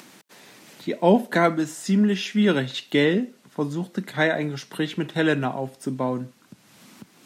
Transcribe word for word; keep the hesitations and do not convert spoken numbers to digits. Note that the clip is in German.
Die Aufgabe ist ziemlich schwierig, gell?, versuchte Kai ein Gespräch mit Helena aufzubauen.